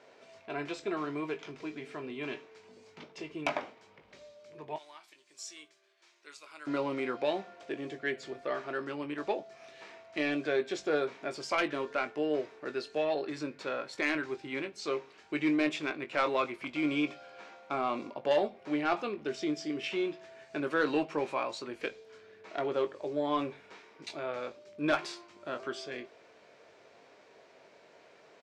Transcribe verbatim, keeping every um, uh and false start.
And I'm just going to remove it completely from the unit, taking the ball off, and you can see there's the one hundred millimeter ball that integrates with our one hundred millimeter bowl. And uh, just a, as a side note, that bowl, or this ball, isn't uh, standard with the unit, so we do mention that in the catalog. If you do need um, a ball, we have them. They're C N C machined, and they're very low profile, so they fit uh, without a long uh, nut, uh, per se.